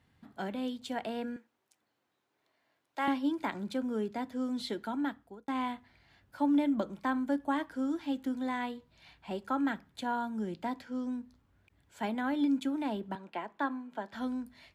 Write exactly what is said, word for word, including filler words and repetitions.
ở đây cho em. Ta hiến tặng cho người ta thương sự có mặt của ta, không nên bận tâm với quá khứ hay tương lai, hãy có mặt cho người ta thương. Phải nói linh chú này bằng cả tâm và thân